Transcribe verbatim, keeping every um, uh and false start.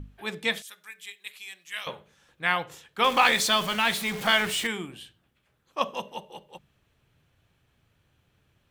with gifts for Bridget, Nikki and Joe. Now, go and buy yourself a nice new pair of shoes.